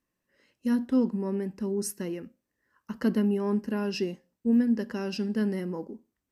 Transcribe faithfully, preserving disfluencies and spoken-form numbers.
Ja tog momenta ustajem, a kada mi on traži, umem da kažem da ne mogu.